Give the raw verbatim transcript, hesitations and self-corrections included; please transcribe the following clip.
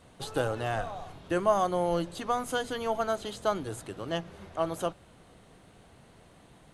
したよね。でまああの一番最初にお話ししたんですけどね、あのさ